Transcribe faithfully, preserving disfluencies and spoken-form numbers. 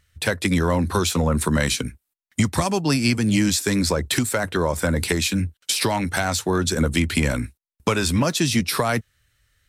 protecting your own personal information. You probably even use things like two-factor authentication, strong passwords, and a V P N. But as much as you try